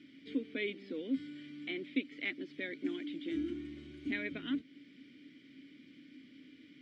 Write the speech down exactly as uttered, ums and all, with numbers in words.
feed source and fix atmospheric nitrogen. However, after